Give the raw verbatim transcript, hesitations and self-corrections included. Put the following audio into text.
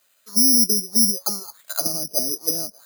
really big, really hard. Oh, okay, yeah.